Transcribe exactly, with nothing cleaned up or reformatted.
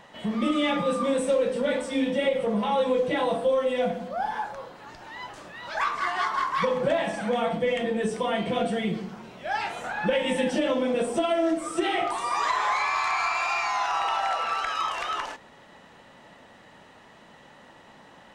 From Minneapolis, Minnesota, direct to you today from Hollywood, California. The best rock band in this fine country. Yes! Ladies and gentlemen, the Siren Six!